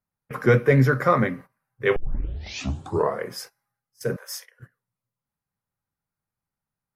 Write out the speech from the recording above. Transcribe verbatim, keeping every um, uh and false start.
If good things are coming, they will surprise, said the seer.